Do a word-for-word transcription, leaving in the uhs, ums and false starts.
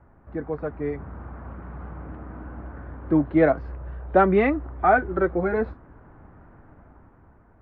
cualquier cosa que tú quieras. También al recoger esto,